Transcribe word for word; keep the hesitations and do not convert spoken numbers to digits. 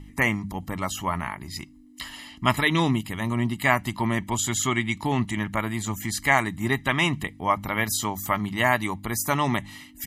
tempo per la sua analisi. Ma tra i nomi che vengono indicati come possessori di conti nel paradiso fiscale direttamente o attraverso familiari o prestanome